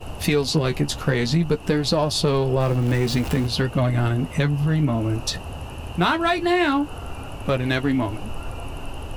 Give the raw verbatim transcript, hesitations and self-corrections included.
feels like it's crazy, but there's also a lot of amazing things that are going on in every moment. Not right now, but in every moment.